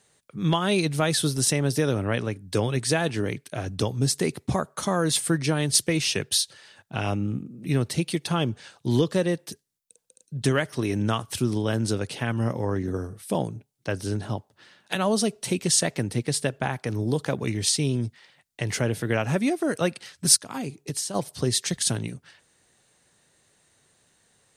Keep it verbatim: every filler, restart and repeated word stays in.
my advice was the same as the other one, right? Like, don't exaggerate. Uh, don't mistake parked cars for giant spaceships. Um, you know, take your time. Look at it directly and not through the lens of a camera or your phone. That doesn't help. And always like take a second, take a step back and look at what you're seeing and try to figure it out. Have you ever, like, the sky itself plays tricks on you.